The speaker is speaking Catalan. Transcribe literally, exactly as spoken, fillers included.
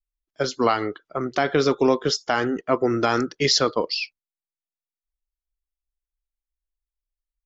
És blanc, amb taques de color castany abundant i sedós.